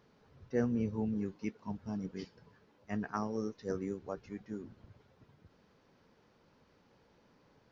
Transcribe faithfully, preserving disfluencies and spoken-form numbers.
Tell me whom you keep company with, and I'll tell you what you do.